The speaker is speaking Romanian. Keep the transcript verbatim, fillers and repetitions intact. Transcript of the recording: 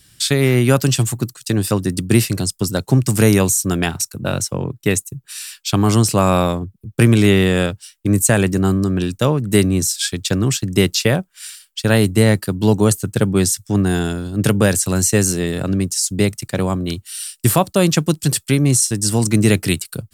Și eu atunci am făcut cu tine un fel de debriefing, am spus, da, cum tu vrei el să numească, da, sau chestii. Și am ajuns la primele inițiale din numele tău, Denis și Cenușă, D C, și era ideea că blogul ăsta trebuie să pună întrebări, să lanseze anumite subiecte care oamenii... De fapt, tu ai început printre primii să dezvolți gândirea critică.